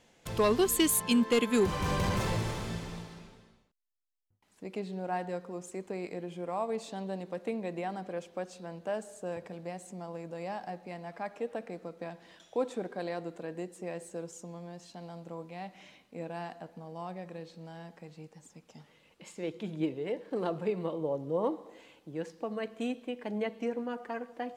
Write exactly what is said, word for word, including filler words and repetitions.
Aktualusis interviu. Sveiki žinių radijo klausytojai ir žiūrovai. Šiandien ypatingą dieną prieš pat šventes kalbėsime laidoje apie ne ką kitą, kaip apie kūčių ir kalėdų tradicijas. Ir su mumis šiandien drauge yra etnologė Gražina Kadžytė. Sveiki. Sveiki gyvi, labai malonu Jūs pamatyti, kad ne pirmą kartą